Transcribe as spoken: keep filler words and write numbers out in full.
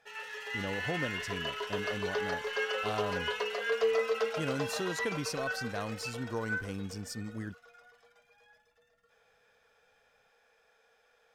you know, home entertainment and, and whatnot. Um, you know, and so there's going to be some ups and downs, some growing pains, and some weird